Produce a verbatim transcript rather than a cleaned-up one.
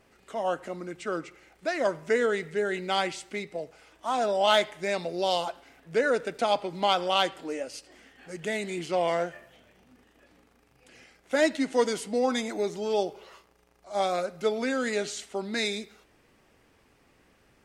car coming to church. They are very, very nice people. I like them a lot. They're at the top of my like list. The Gainies are. Thank you for this morning. It was a little uh, delirious for me.